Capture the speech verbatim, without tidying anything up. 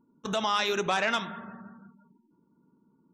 ഒരു ഭരണം